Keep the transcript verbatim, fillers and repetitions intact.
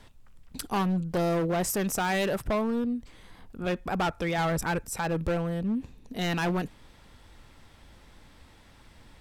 on the western side of Poland, like about three hours outside of Berlin. And I went